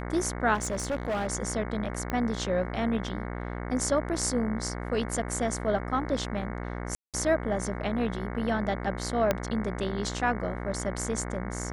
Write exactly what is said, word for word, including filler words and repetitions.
This process requires a certain expenditure of energy, and so presumes, for its successful accomplishment, surplus of energy beyond that absorbed in the daily struggle for subsistence.